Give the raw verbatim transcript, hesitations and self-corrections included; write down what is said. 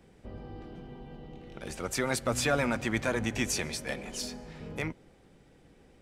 L'estrazione spaziale è un'attività redditizia, Miss Daniels.